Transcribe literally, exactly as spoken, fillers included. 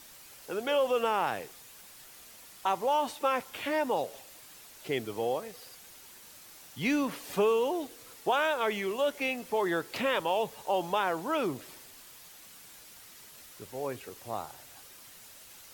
In the middle of the night, I've lost my camel, came the voice. You fool, why are you looking for your camel on my roof? The voice replied,